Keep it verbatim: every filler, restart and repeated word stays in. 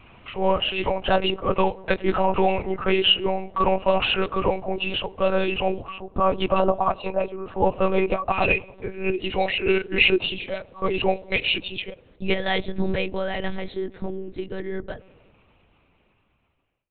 说是一种战力格斗，在对抗中你可以使用各种方式、各种攻击手段的一种武术。那一般的话，现在就是说分为两大类，就是一种是日式体拳和一种美式体拳。原来是从美国来的，还是从这个日本？